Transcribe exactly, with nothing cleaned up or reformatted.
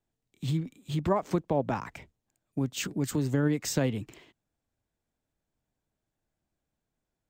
he he brought football back, which which was very exciting.